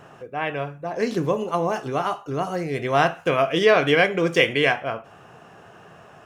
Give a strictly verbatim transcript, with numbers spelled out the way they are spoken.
ได้เนาะได้เอ้ยหรือว่ามึงเอาวะหรือว่าเอาหรือว่าเอาอย่างอื่นดีวะแต่แบบไอ้เหี้ยแบบนี้แม่งดูเจ๋งดีอ่ะแบบ